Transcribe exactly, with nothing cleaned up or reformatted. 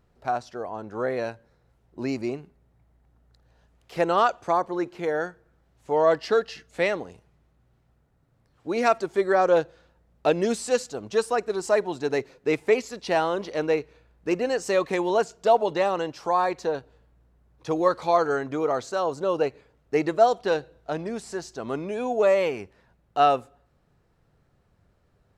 Pastor Andrea leaving, cannot properly care for our church family. We have to figure out a, a new system, just like the disciples did. They, they faced a challenge, and they, they didn't say, okay, well, let's double down and try to, to work harder and do it ourselves. No, they, they developed a, a new system, a new way of